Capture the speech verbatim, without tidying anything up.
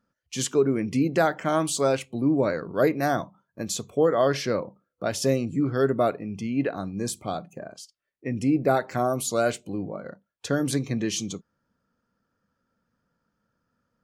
Just go to Indeed.com slash Blue Wire right now and support our show by saying you heard about Indeed on this podcast. Indeed.com slash Blue Wire. Terms and conditions apply.